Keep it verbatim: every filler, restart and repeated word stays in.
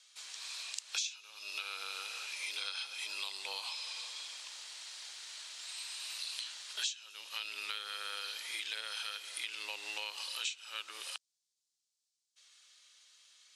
أشهد أن لا إله إلا الله أشهد أن لا إله إلا الله أشهد